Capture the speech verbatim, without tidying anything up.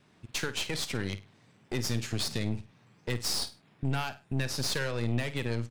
church history is interesting. It's not necessarily negative,